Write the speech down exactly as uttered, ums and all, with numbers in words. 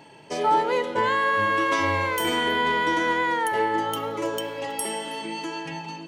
Joy we found.